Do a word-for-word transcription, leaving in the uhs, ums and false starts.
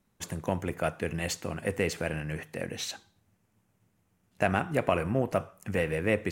komplikaatioiden estoon eteisvärinän yhteydessä. Tämä ja paljon muuta double-u double-u double-u piste